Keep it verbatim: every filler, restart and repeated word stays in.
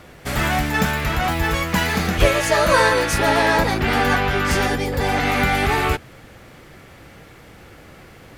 Here's a woman's world and you're lucky to be living.